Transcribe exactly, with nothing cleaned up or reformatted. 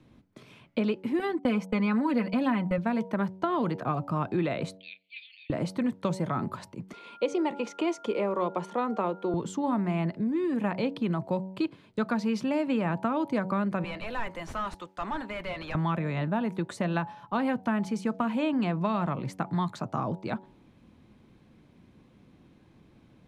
Eli hyönteisten ja muiden eläinten välittämät taudit alkaa yleistyä. Yleistynyt tosi rankasti. Esimerkiksi Keski-Euroopasta rantautuu Suomeen myyräekinokokki, joka siis leviää tautia kantavien eläinten saastuttaman veden ja marjojen välityksellä, aiheuttaen siis jopa hengenvaarallista maksatautia.